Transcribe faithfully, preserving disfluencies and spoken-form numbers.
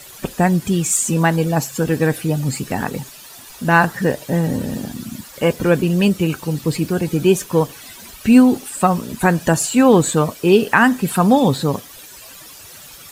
importantissima nella storiografia musicale. Bach eh, è probabilmente il compositore tedesco più fa- fantasioso e anche famoso